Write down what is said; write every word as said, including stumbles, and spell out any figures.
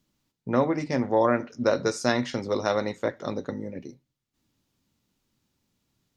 Nobody can warrant that the sanctions will have an effect on the community.